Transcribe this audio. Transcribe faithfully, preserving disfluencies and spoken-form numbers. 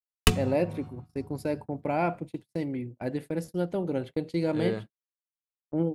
elétrico, você consegue comprar por tipo cem mil. A diferença não é tão grande, porque antigamente É. um